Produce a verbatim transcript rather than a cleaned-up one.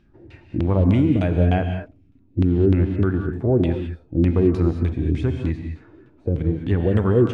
What I mean by that, when you're in your thirties or forties, anybody who's in their fifties or sixties, seventies, you know, whatever age,